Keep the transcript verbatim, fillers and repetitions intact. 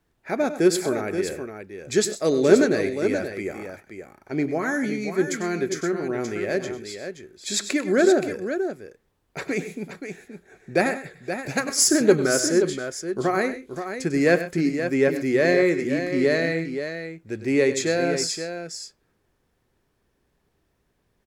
How about this for an idea? For an idea? Just, Just eliminate, eliminate the F B I. The F B I. I mean, why are you I mean, even trying you to trim trying around, to trim the, edges? around the edges? Just get rid Just of get it. rid of it. I mean, I mean that that that'll send a message, send a message right, right, to the F D A, the F D A, the E P A, the D H S.